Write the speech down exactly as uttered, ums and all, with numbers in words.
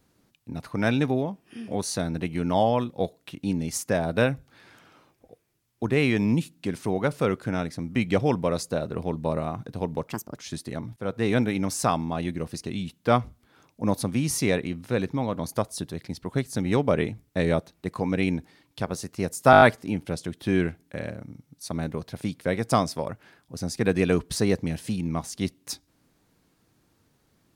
nationell nivå och sen regional och inne i städer. Och det är ju en nyckelfråga för att kunna liksom bygga hållbara städer och hållbara, ett hållbart transportsystem. För att det är ju ändå inom samma geografiska yta. Och något som vi ser i väldigt många av de stadsutvecklingsprojekt som vi jobbar i är ju att det kommer in kapacitetsstarkt infrastruktur eh, som är då Trafikverkets ansvar. Och sen ska det dela upp sig i ett mer finmaskigt